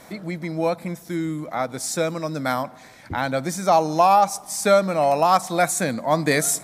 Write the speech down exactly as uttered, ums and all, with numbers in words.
We've been working through uh, the Sermon on the Mount, and uh, this is our last sermon, or our last lesson on this.